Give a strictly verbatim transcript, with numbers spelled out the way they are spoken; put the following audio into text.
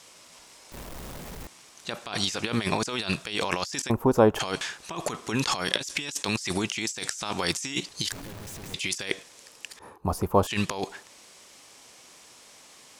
一百二十一名澳洲人被俄羅斯政府制裁，包括本台 S B S 董事會主席薩維茲以及主席。莫斯科宣布